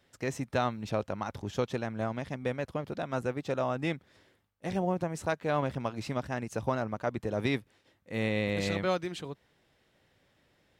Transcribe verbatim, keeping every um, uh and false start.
נתקס איתם, נשאל אותם מה התחושות שלהם להיום, איך הם באמת רואים, אתה יודע, מהזווית של האוהדים, איך הם רואים את המשחק היום, איך הם מרגישים אחרי הניצחון על מכבי תל אביב. יש הרבה אוהדים שרוצים.